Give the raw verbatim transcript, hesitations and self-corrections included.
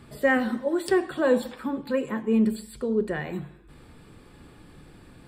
They're also closed promptly at the end of the school day.